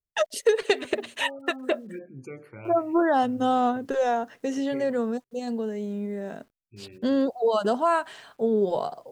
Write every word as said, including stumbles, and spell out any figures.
你真你真可爱。那不然呢？对啊，尤其是那对，种没有练过的音乐。嗯嗯，我的话，我